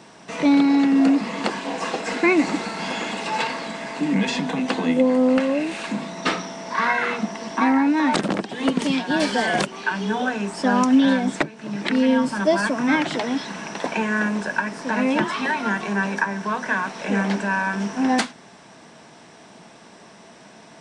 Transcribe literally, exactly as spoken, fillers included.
Spin furnace. Mission complete. Whoa. Never mind. You can't use that. So I'll need to use this one actually. And I, but I kept hearing it, and I, I woke up, and um,